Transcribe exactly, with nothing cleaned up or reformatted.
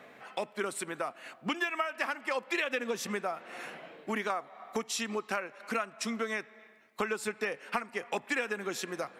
엎드렸습니다. 문제를 말할 때 하나님께 엎드려야 되는 것입니다. 우리가 고치지 못할 그러한 중병에 걸렸을 때 하나님께 엎드려야 되는 것입니다.